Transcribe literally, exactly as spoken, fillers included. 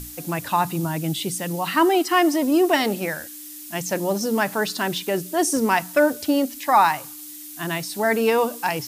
like my coffee mug, and she said, well, how many times have you been here? I said, well, this is my first time. She goes, this is my thirteenth try. And I swear to you, I